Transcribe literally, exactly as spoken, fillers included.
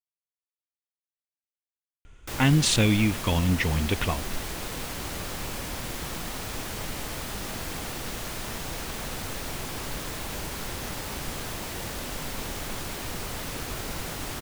And so you've gone and joined a club.